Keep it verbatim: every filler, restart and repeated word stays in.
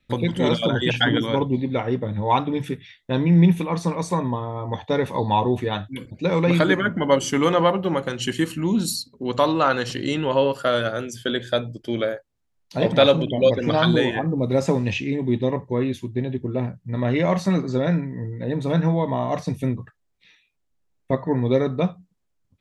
خد الفكره بطوله اصلا ولا اي مفيش حاجه فلوس بقى. برضه يجيب لعيبه، يعني هو عنده مين في، يعني مين مين في الارسنال اصلا ما- محترف او معروف يعني، هتلاقي ما قليل خلي جدا. بالك، ما برشلونه برضو ما كانش فيه فلوس وطلع ناشئين، وهو خ... هانز فليك خد بطوله يعني، او ايوه، ما ثلاث عشان بطولات برشلونه عنده المحليه. عنده مدرسه والناشئين وبيدرب كويس والدنيا دي كلها، انما هي ارسنال زمان من ايام زمان هو مع ارسن فينجر، فاكره المدرب ده؟